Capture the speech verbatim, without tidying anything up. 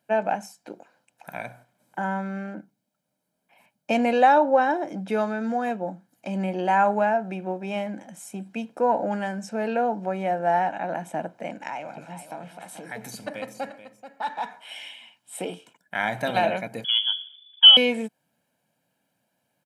Ahora vas tú. A ver. Um, en el agua yo me muevo. En el agua vivo bien. Si pico un anzuelo, voy a dar a la sartén. Ay, bueno, Ay, está bueno. muy fácil. Ay, te superes, superes. Sí. Ah, está claro. Bueno, sí, sí.